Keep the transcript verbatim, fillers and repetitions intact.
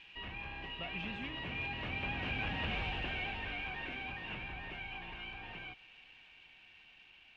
Bah, Jésus.